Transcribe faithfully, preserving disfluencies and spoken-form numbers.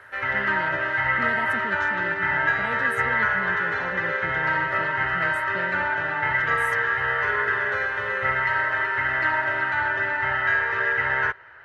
You know, that's a whole training component, but I just really commend you on all the work you're doing in the field because there are just